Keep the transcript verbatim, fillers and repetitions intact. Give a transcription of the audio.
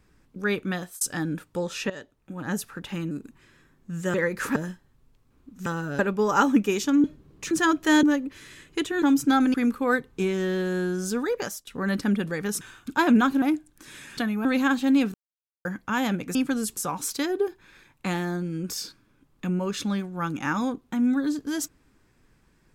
rape myths and bullshit as pertain the very cre- the credible allegation. Turns out that like Hitler Trump's nominee Supreme Court is a rapist or an attempted rapist. I am not going to anyway rehash any of that. I am for this exhausted and emotionally wrung out. I'm resisting